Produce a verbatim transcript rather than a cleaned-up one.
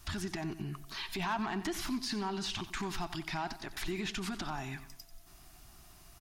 Präsidenten. Wir haben ein dysfunktionales Strukturfabrikat der Pflegestufe drei.